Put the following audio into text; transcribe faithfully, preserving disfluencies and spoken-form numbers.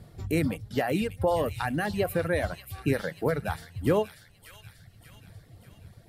M. Yair Pod, Analia Ferrer. Y recuerda, yo